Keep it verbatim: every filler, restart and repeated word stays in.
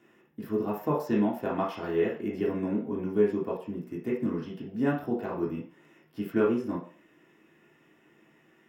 Il faudra forcément faire marche arrière et dire non aux nouvelles opportunités technologiques bien trop carbonées qui fleurissent dans